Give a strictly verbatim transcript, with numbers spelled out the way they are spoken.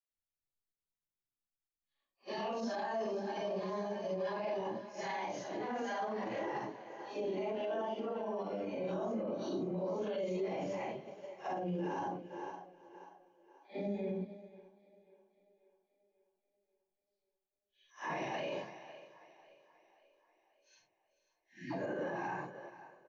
Hemos hablado de una, de una, de una vela, o sea, eso me ha pasado una vela. Y el día que lo ha dicho como el hombro y un poco florecida esa a mi lado. Mm. Ay, ay, ay.